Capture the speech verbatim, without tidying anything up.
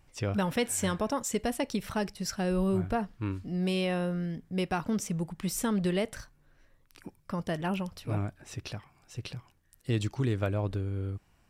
Tu vois. Bah en fait, c'est important. C'est pas ça qui fera que tu seras heureux ouais. ou pas. Mm. Mais, euh, mais par contre, c'est beaucoup plus simple de l'être quand t'as de l'argent, tu vois. Ouais, c'est clair, c'est clair. Et du coup, les valeurs de